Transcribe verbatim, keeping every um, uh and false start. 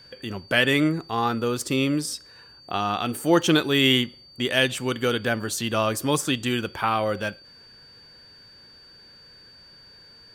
you know, betting on those teams. Uh, unfortunately, the edge would go to Denver Sea Dogs, mostly due to the power that